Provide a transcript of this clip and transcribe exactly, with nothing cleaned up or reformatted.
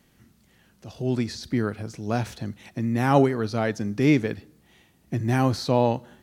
The Holy Spirit has left him, and now it resides in David. And now Saul